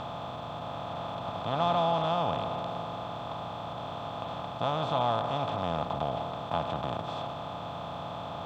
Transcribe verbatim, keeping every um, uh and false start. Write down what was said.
not all-knowing. Those are incommunicable attributes.